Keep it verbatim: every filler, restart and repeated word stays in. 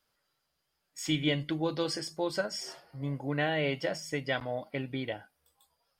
Si bien tuvo dos esposas, ninguna de ellas se llamó Elvira.